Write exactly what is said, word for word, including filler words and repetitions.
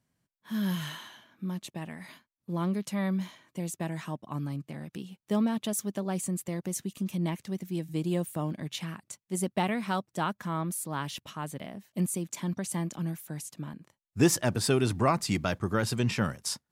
Much better. Longer term, there's BetterHelp Online Therapy. They'll match us with a licensed therapist we can connect with via video, phone, or chat. Visit betterhelp.com slash positive and save ten percent on our first month. This episode is brought to you by Progressive Insurance.